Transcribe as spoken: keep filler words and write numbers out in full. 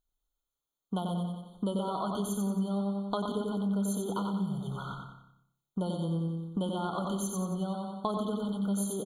나는 내가 어디서 오며 어디로 가는 것을 아느니와 너희는 내가 어디서 오며 어디로 가는 것을